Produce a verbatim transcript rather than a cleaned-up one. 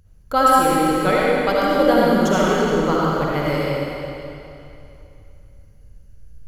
காசி எழுத்துக்கள் பத்தொன்பதாம் நூற்றாண்டில் உருவாக்கப்பட்டது.